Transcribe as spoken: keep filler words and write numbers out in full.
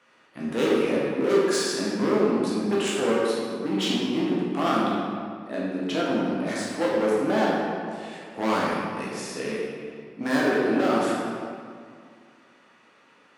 and they had rakes and brooms and pitchforks reaching into the pond, and the gentleman asked what was the matter. Why, they say, matter enough.